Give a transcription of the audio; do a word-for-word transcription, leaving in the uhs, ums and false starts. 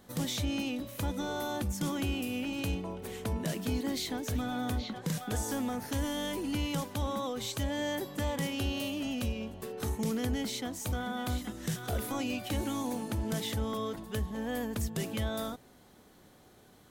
خوشی فقط تویی، نگیرش از من مثل من خیلی یا پشت در ای خونه نشستن، حرفایی که روم نشد بهت بگم.